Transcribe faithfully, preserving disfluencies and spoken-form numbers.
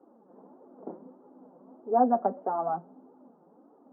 Я закачала.